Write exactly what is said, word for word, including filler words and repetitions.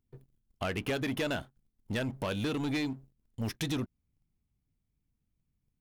അടിക്കാതിരിക്കാനാ ഞാൻ പല്ലെറുമുകയും മുഷ്ടിച്ചുരു